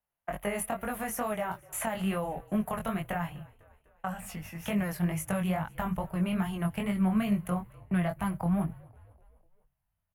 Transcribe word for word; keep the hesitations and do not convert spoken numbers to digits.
parte de esta profesora salió un cortometraje. Ah, sí, sí, sí. Que no es una historia tampoco, y me imagino que en el momento no era tan común.